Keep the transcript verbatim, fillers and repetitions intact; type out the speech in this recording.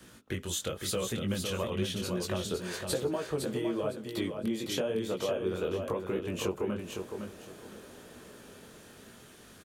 people's stuff. People's so I think stuff. you mentioned so about auditions and this kind of stuff. So from my point of view, I do music shows. I go out with a little improv group in Shawcroom.